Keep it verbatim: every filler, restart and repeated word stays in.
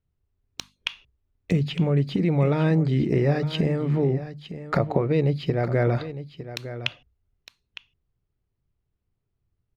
Ekimuli kiri mu langi eya kyenvu, kakobe ne kiragala.